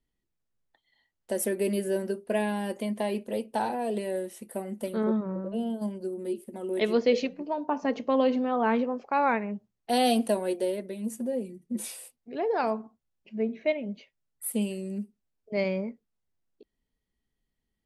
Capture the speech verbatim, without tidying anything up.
Tá se organizando pra tentar ir pra Itália, ficar um tempo Aham. morando, meio que uma lua Aí de vocês, mel. tipo, vão passar, tipo, a lua de mel lá e vão ficar lá, né? É, então, a ideia é bem isso daí. Legal. Bem diferente. Sim. Né?